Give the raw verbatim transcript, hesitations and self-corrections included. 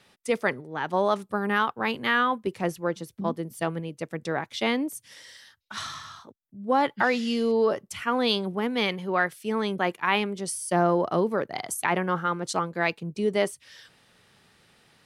different level of burnout right now because we're just pulled in so many different directions. What are you telling women who are feeling like, I am just so over this? I don't know how much longer I can do this.